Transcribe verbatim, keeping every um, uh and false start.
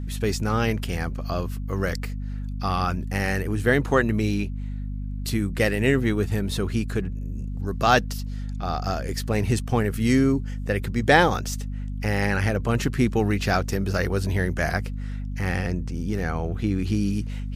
Space Nine camp of Rick, um, and it was very important to me to get an interview with him so he could rebut, uh, uh, explain his point of view, that it could be balanced. And I had a bunch of people reach out to him because I wasn't hearing back. And, you know, he he